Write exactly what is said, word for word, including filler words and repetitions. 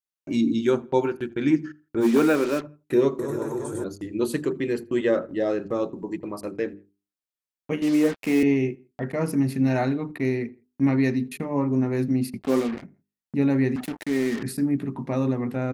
y, y yo, pobre, estoy feliz, pero yo la verdad creo que no funciona así. No sé qué opinas tú ya, ya adentrado un poquito más al tema. Oye, mira que acabas de mencionar algo que me había dicho alguna vez mi psicóloga. Yo le había dicho que estoy muy preocupado, la verdad,